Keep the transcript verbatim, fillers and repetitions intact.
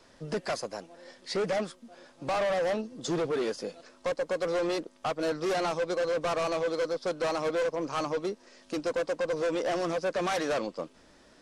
অর্ধেক কাঁচা ধান, সেই ধান বারো আনা ধান ঝুড়ে পড়ে গেছে। কত কত জমি আপনার দুই আনা হবে, কত বারো আনা হবে, কত চোদ্দ আনা হবে, এরকম ধান হবে, কিন্তু কত কত জমি এমন হচ্ছে তা মারি যাওয়ার মতন।